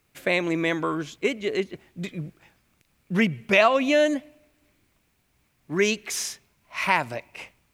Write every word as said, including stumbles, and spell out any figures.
family members. It, it, it, rebellion wreaks havoc